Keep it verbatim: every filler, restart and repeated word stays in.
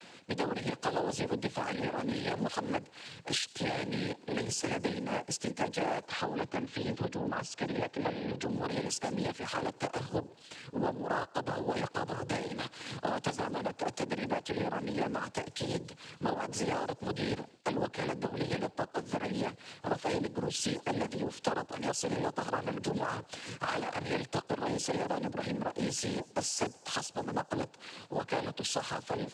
بتعرية سيكون الإيرانية محمد اشتياني ليس لدينا استنتاجات حول تنفيذ هجوم عسكرية للجمهورية الإسلامية في حالة تأهب ومراقبة ويقظة دائمة. تزامنت التدريبات الإيرانية مع تأكيد موعد زيارة مدير الوكالة الدولية للطاقة الذرية رافائيل جروسي الذي يفترض أن يصل إلى طهران الجمعة على أن يلتقي الرئيس الإيراني إبراهيم رئيسي السبت حسب ما نقلت وكالة الصحافة